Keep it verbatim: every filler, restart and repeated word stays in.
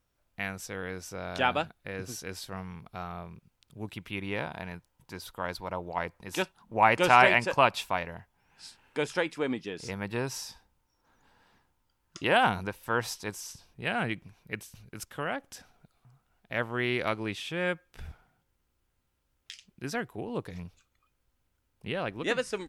answer is uh, Jabba. Is is from um, Wikipedia, and it describes what a white is. Just white tie and to, clutch fighter. Go straight to images. Images. Yeah, the first. It's yeah, it's it's correct. Every ugly ship. These are cool looking. Yeah, like look. Yeah, at, there's some